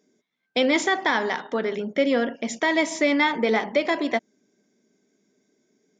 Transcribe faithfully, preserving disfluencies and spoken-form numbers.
En esa tabla, por el interior, está la escena de la decapitación.